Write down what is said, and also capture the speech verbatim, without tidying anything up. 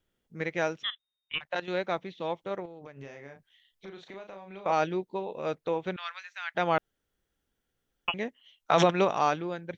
मेरे ख्याल से आटा जो है काफी सॉफ्ट और वो बन जाएगा। फिर उसके बाद अब हम लोग आलू को अ, तो फिर नॉर्मल जैसे आटा मारेंगे, अब हम लोग आलू अंदर